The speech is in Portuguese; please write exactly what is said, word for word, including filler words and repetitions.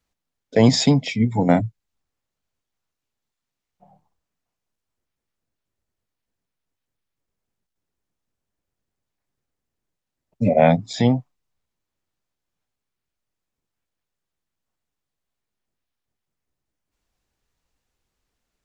Tem incentivo, né? É, sim,